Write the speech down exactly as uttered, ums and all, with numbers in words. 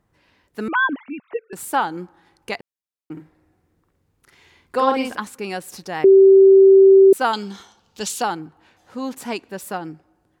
The, the Son gets. God is asking us today, Son, the Son, who'll take the Son?